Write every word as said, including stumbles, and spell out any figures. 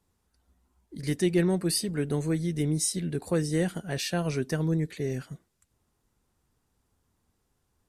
Il est également possible d'envoyer des missiles de croisière à charge thermonucléaire.